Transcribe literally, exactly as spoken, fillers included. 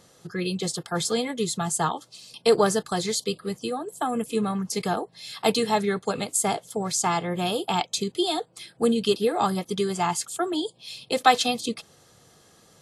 greeting just to personally introduce myself. It was a pleasure speaking with you on the phone a few moments ago. I do have your appointment set for Saturday at two p m When you get here, all you have to do is ask for me. If by chance you